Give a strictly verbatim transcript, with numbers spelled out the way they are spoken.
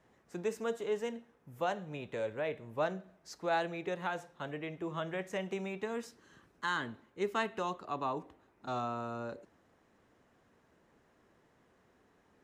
So this much is in one meter, right? One square meter has one hundred into one hundred centimeters. And if I talk about uh,